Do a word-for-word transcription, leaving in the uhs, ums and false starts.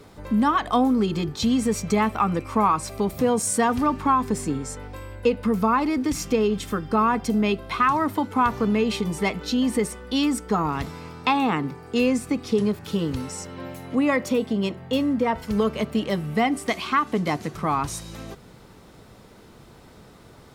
Not only did Jesus' death on the cross fulfill several prophecies, it provided the stage for God to make powerful proclamations that Jesus is God and is the King of Kings. We are taking an in-depth look at the events that happened at the cross